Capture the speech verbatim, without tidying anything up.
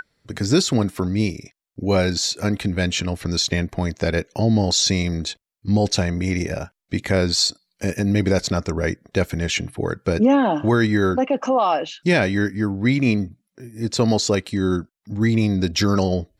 because this one for me was unconventional from the standpoint that it almost seemed multimedia, because, and maybe that's not the right definition for it, but yeah, where you're like a collage. Yeah. You're, you're reading, it's almost like you're reading the journal